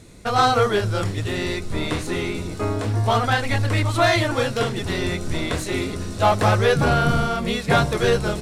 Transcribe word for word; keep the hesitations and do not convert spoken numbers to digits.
A lot of rhythm, you dig P C. Want a man to get the people swaying with them, you dig P C. Talk about rhythm, he's got the rhythm.